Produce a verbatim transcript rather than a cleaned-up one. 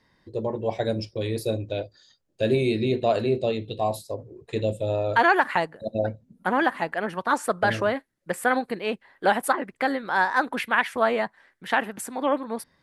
ده برضو حاجه مش كويسه. انت انت ليه ليه طيب ليه طيب تتعصب وكده؟ ف انا اقول لك حاجه انا اقول لك حاجه انا مش بتعصب بقى تمام. شويه، بس انا ممكن ايه، لو واحد صاحبي بيتكلم آه، انكش معاه شويه، مش عارف إيه، بس الموضوع عمره ما